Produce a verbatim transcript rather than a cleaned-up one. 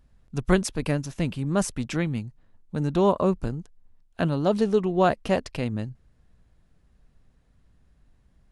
The prince began to think he must be dreaming when the door opened and a lovely little white cat came in.